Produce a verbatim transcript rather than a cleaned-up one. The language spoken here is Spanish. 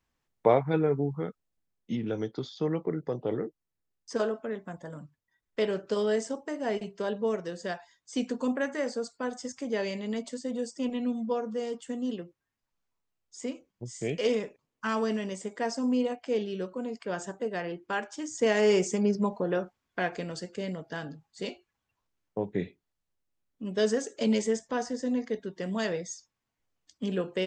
baja la aguja y la meto solo por el pantalón. Solo por el pantalón. Pero todo eso pegadito al borde, o sea, si tú compras de esos parches que ya vienen hechos, ellos tienen un borde hecho en hilo, ¿sí? S- Ok. eh, ah, bueno, en ese caso mira que el hilo con el que vas a pegar el parche sea de ese mismo color, para que no se quede notando, ¿sí? Ok. Entonces, en ese espacio es en el que tú te mueves y lo pegas.